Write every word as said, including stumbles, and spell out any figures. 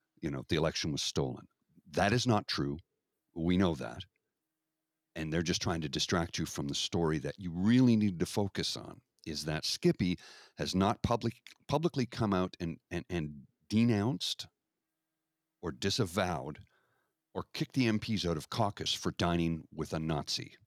you know, the election was stolen. That is not true. We know that. And they're just trying to distract you from the story that you really need to focus on, is that Skippy has not public, publicly come out and, and, and denounced or disavowed or kicked the M Ps out of caucus for dining with a Nazi.